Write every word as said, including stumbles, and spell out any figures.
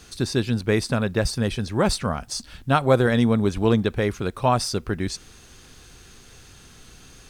decisions based on a destination's restaurants, not whether anyone was willing to pay for the costs of producing.